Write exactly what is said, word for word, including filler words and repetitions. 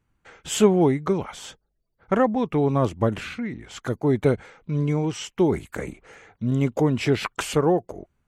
Свой глаз. Работы у нас большие, с какой-то неустойкой. Не кончишь к сроку,